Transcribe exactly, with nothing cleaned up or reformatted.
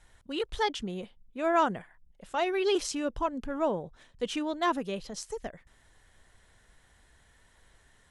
Will you pledge me your honour, if I release you upon parole, that you will navigate us thither?"